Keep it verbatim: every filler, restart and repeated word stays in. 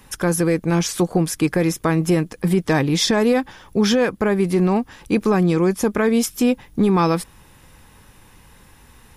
сказывает наш сухумский корреспондент Виталий Шария, уже проведено и планируется провести немало